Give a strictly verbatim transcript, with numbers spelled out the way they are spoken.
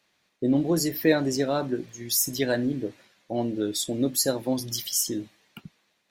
Les nombreux effets indésirables du cédiranib rendent son observance difficile.